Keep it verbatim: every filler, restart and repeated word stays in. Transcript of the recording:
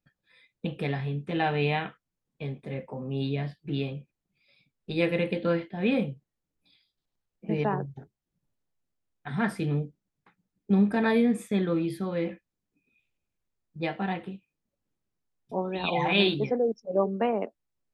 en que la gente la vea, entre comillas, bien. Ella cree que todo está bien, pero, Exacto. ajá, si nu- nunca nadie se lo hizo ver, ¿ya para qué? Obvia- Y a Obviamente se ella, lo hicieron ver.